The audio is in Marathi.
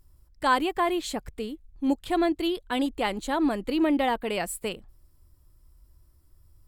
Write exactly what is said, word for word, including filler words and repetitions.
कार्यकारी शक्ती मुख्यमंत्री आणि त्यांच्या मंत्रिमंडळाकडे असते.